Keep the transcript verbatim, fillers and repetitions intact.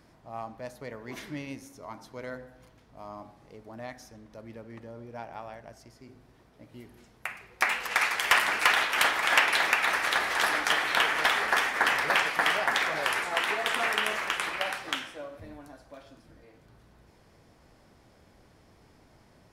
Um, best way to reach me is on Twitter, um, A one X, and w w w dot allier dot c c. Thank you. So if anyone has questions for Abe.